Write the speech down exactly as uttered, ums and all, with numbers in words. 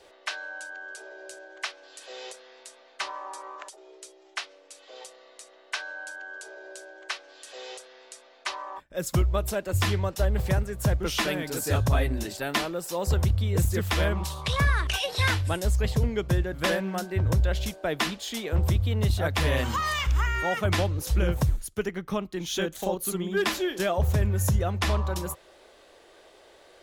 Es wird mal Zeit, dass jemand deine Fernsehzeit beschränkt. Ist ja peinlich, denn alles außer Wiki ist dir fremd. Klar, ich hab's. Man ist recht ungebildet, wenn man den Unterschied bei Vici und Wiki nicht erkennt. Brauch ein Bombenspliff, spitte gekonnt den Shit, V zu mir, der auf Hennessy am Kontern ist.